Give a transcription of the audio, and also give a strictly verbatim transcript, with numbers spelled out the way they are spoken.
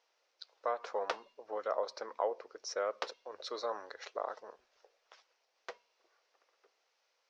Batum wurde aus dem Auto gezerrt und zusammengeschlagen.